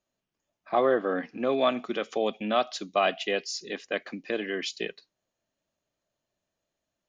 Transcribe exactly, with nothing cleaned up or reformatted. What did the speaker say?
However, no one could afford not to buy jets if their competitors did.